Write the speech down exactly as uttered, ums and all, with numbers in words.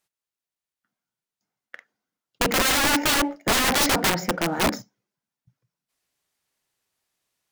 I tornarem a fer la mateixa operació que abans.